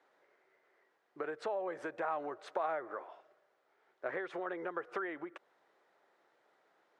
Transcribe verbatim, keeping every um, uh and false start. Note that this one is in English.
But it's always a downward spiral. Now here's warning number three. We